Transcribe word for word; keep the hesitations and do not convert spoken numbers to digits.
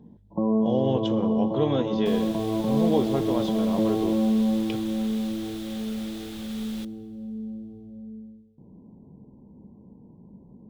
어 좋아요. 어 그러면 이제 방송국에서 활동하시면 아무래도